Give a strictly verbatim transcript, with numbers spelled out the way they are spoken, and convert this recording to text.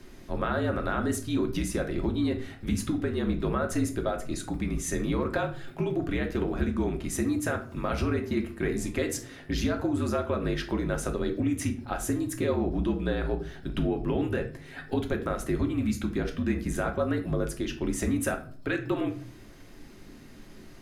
mája na námestí o desiatej hodine vystúpeniami domácej speváckej skupiny Seniorka, klubu priateľov Heligónky Senica, mažoretiek Crazy Cats, žiakov zo základnej školy na Sadovej ulici a senického hudobného duo Blonde. Od pätnástej hodiny vystúpia študenti základnej umeleckej školy Senica. Pred domom